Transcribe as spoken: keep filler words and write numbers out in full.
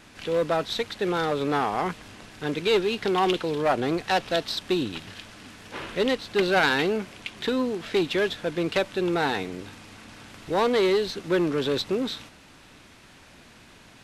to about sixty miles an hour and to give economical running at that speed. In its design, two features have been kept in mind. One is wind resistance,